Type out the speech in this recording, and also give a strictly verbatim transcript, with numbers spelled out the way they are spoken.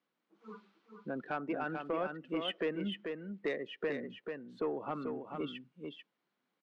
Und dann kam die Antwort, ich bin, ich bin, der ich bin. Der ich bin. So haben, so haben ich, ich